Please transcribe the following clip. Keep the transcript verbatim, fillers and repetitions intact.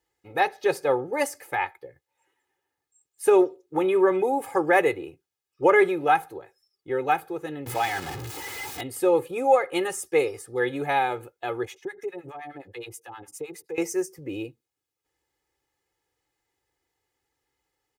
That's just a risk factor. So when you remove heredity, what are you left with? You're left with an environment. And so if you are in a space where you have a restricted environment based on safe spaces to be,